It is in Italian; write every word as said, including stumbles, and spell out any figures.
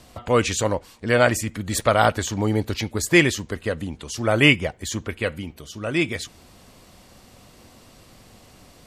Poi ci sono le analisi più disparate sul Movimento cinque Stelle, sul perché ha vinto, sulla Lega e sul perché ha vinto, sulla Lega e su